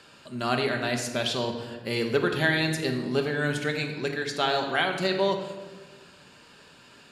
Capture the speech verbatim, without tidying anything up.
Naughty or Nice special, a Libertarians in Living Rooms Drinking Liquor Style Roundtable.